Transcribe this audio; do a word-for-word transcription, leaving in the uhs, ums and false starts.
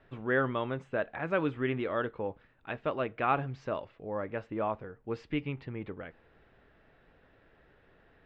rare moments that as I was reading the article, I felt like God himself, or I guess the author, was speaking to me directly.